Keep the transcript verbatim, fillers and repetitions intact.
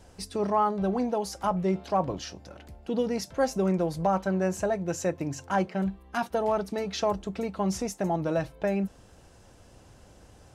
is to run the Windows Update Troubleshooter. To do this, press the Windows button, then select the settings icon. Afterwards, make sure to click on System on the left pane